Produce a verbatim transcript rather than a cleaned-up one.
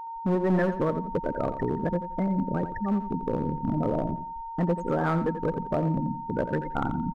Within no sort of difficulty, let us end like Tom's Day is not alone, and is surrounded with abundance of every kind.